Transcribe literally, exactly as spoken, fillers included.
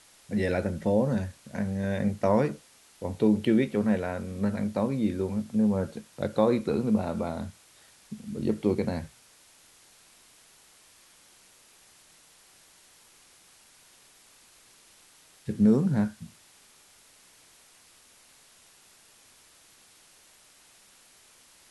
Về lại thành phố nè, ăn ờ, ăn tối. Còn tôi chưa biết chỗ này là nên ăn tối cái gì luôn á. Nếu mà đã có ý tưởng thì bà bà, bà giúp tôi cái nào. Thịt nướng hả?